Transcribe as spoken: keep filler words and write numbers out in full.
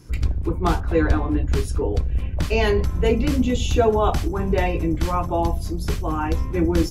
with Montclair Elementary School. And they didn't just show up one day and drop off some supplies. There was